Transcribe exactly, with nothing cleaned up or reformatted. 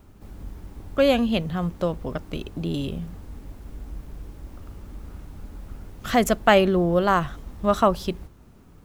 ก็ยังเห็นทำตัวปกติดีใครจะไปรู้ล่ะว่าเขาคิด